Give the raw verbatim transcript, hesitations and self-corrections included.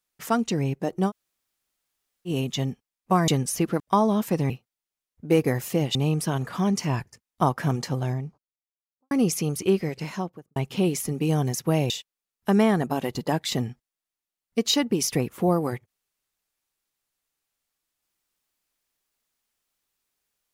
Functory but not agent, bargent super, all offer three. Bigger fish names on contact, I'll come to learn. Barney seems eager to help with my case and be on his way. A man about a deduction. It should be straightforward.